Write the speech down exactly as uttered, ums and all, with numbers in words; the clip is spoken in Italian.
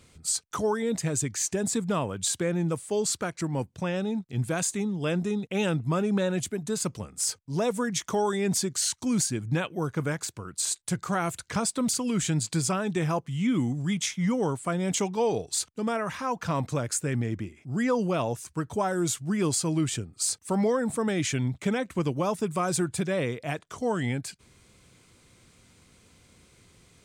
Corient has extensive knowledge spanning the full spectrum of planning, investing, lending, and money management disciplines. Leverage Corient's exclusive network of experts to craft custom solutions designed to help you reach your financial goals, no matter how complex they may be. Real wealth requires real solutions. For more information, connect with a wealth advisor today at Corient.